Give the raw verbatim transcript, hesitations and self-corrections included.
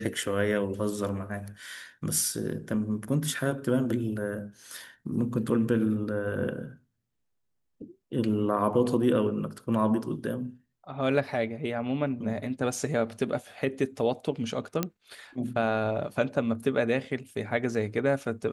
يضحك شوية ويهزر معاك. بس انت ما كنتش حابب تبان بال ممكن تقول بال العباطة دي، أو إنك تكون عبيط قدامه. هقول لك حاجة، هي عموما انت بس هي بتبقى في حتة توتر مش اكتر. ف... فانت لما بتبقى داخل في حاجة زي كده، فبتبقى